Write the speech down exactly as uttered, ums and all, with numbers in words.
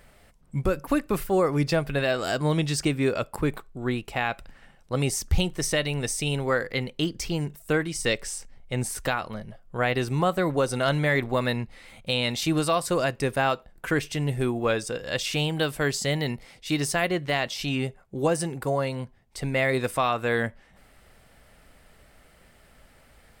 But quick before we jump into that, let me just give you a quick recap. Let me paint the setting, the scene. We're in eighteen thirty-six in Scotland, right? His mother was an unmarried woman, and she was also a devout Christian who was ashamed of her sin, and she decided that she wasn't going to marry the father.